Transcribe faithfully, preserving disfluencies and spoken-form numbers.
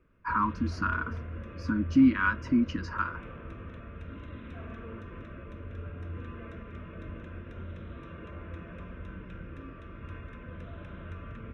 how to surf, so Gia teaches her.